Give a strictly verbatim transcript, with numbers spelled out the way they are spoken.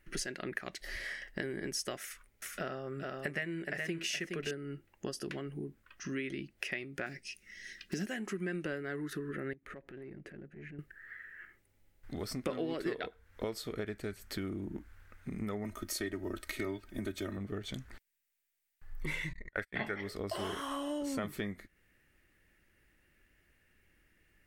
percent uncut and, and stuff. Um, um, and then and I then think Shippuden think... was the one who really came back, because I don't remember Naruto running properly on television. Wasn't but Naruto all, uh, also edited to no one could say the word kill in the German version? I think that was also oh. something.